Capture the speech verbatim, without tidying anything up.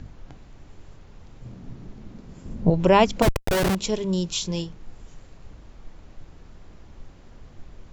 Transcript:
убрать попкорн черничный